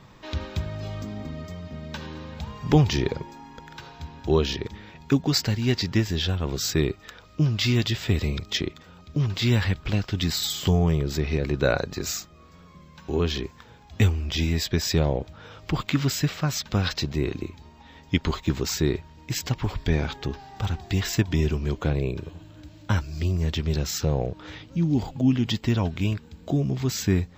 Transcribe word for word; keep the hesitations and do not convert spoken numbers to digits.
Bom dia! Hoje eu gostaria de desejar a você um dia diferente, um dia repleto de sonhos e realidades. Hoje é um dia especial porque você faz parte dele e porque você está por perto para perceber o meu carinho, a minha admiração e o orgulho de ter alguém como você